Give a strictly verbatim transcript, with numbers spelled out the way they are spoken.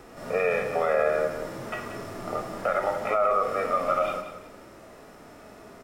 eh, pues tenemos claro dónde, dónde nos